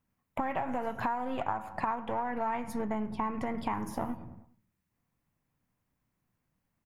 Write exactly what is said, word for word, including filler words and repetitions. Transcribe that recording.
Part of the locality of Cawdor lies within Camden Council.